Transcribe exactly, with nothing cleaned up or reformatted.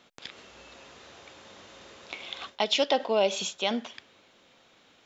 а че такое ассистент